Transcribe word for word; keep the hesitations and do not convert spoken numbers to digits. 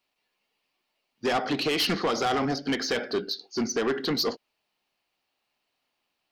Their application for asylum has been accepted, since they are victims of